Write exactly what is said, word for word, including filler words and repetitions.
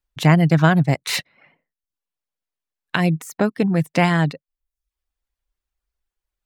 Janet Ivanovich. I'd spoken with Dad.